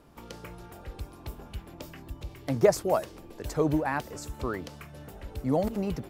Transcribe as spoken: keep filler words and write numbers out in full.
And guess what? The Tobu app is free. You only need to